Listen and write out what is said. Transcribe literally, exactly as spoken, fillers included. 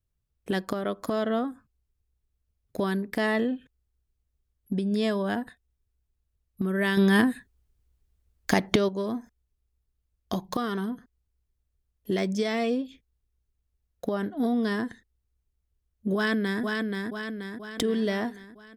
lakotokoto, kwon kal, binyewa, muranga, katogo, okono, lajai, kwon unga, gwana, tula.